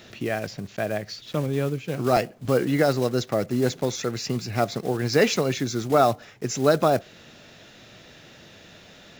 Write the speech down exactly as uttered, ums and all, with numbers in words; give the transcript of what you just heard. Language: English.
P S and FedEx. Some of the others, yeah. Right. But you guys love this part. The U S Postal Service seems to have some organizational issues as well. It's led by a